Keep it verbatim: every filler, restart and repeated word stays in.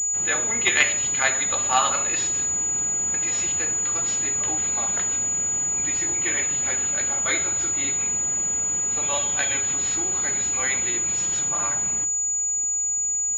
der Ungerechtigkeit widerfahren ist und die sich dann trotzdem aufmacht, um diese Ungerechtigkeit nicht einfach weiterzugeben, sondern einen Versuch eines neuen Lebens zu wagen.